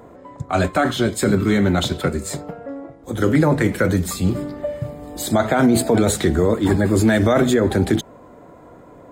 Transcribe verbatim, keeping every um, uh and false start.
ale także celebrujemy nasze tradycje. Odrobiną tej tradycji, smakami z Podlaskiego i jednego z najbardziej autentycznych